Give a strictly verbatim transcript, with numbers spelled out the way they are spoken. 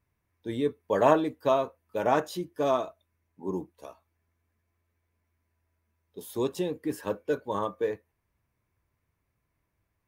तो ये पढ़ा-लिखा कराची का ग्रुप था। तो सोचें किस हद तक वहाँ पे